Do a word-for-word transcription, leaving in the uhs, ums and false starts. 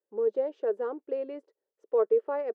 म्हजें शझाम playlist Spotify